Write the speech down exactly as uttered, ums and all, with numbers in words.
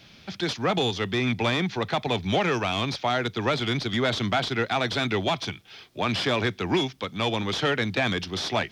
Leftist rebels are being blamed for a couple of mortar rounds fired at the residence of U S Ambassador Alexander Watson. One shell hit the roof, but no one was hurt and damage was slight.